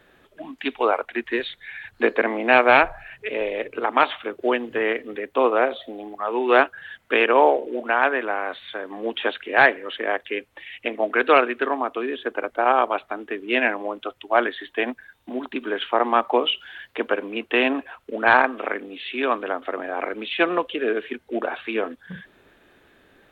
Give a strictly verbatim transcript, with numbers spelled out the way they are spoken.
un tipo de artritis determinada, eh, la más frecuente de todas, sin ninguna duda, pero una de las eh, muchas que hay. O sea que, en concreto, la artritis reumatoide se trata bastante bien en el momento actual. Existen múltiples fármacos que permiten una remisión de la enfermedad. Remisión no quiere decir curación.